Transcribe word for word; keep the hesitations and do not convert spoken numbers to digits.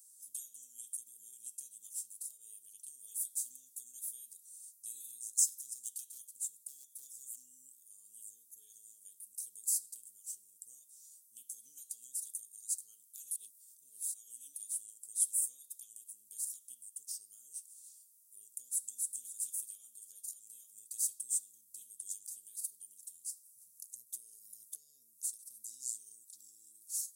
regardons l'état du marché du travail américain, on voit effectivement, comme la Fed, des, certains indicateurs qui ne sont pas encore revenus à un niveau cohérent avec une très bonne santé du marché de l'emploi, mais pour nous la tendance reste quand même à la Fed. On réussit à relayer, les créations d'emplois sont fortes, permettent une baisse rapide du taux de chômage. On pense donc que la Réserve fédérale devrait être amenée à remonter ses taux sans doute dès le deuxième trimestre deux mille quinze. Quand euh, on entend ou que certains disent euh, que les